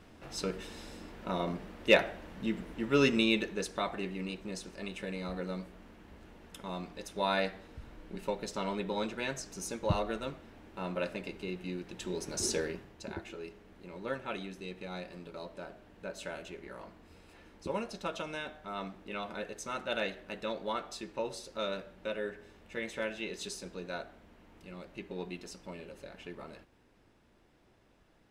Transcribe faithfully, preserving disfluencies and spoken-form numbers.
So um, yeah, you, you really need this property of uniqueness with any trading algorithm. Um, it's why we focused on only Bollinger Bands. It's a simple algorithm, um, but I think it gave you the tools necessary to actually you know, learn how to use the A P I and develop that, that strategy of your own. So I wanted to touch on that. Um, you know, I, it's not that I, I don't want to post a better trading strategy, it's just simply that you know, people will be disappointed if they actually run it.